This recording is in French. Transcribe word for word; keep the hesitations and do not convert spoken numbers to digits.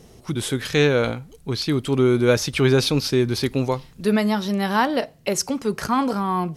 beaucoup de secrets euh, aussi autour de, de la sécurisation de ces, de ces convois. De manière générale, est-ce qu'on peut craindre un